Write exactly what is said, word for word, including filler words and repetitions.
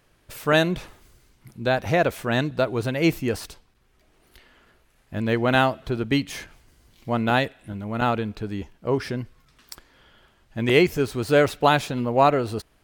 friend that had a friend that was an atheist. And they went out to the beach one night, and they went out into the ocean. And the atheist was there splashing in the water as a